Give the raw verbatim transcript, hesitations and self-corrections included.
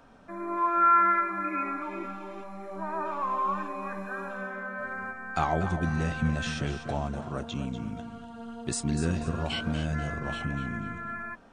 أعوذ بالله من الشيطان الرجيم. بسم الله الرحمن الرحيم.